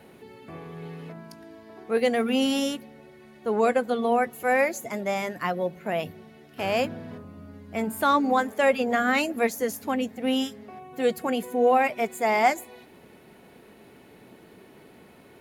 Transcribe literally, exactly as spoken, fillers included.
We're going to read the word of the Lord first, and then I will pray, okay? In Psalm one thirty-nine, verses twenty-three through twenty-four, it says,